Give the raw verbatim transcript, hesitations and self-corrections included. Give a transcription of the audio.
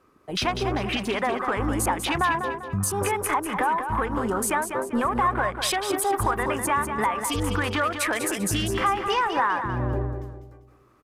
山珍美食节的回民小吃吗？清真彩米糕、回民油香、牛打滚，生意最火的那家来新义贵州纯景区开店了。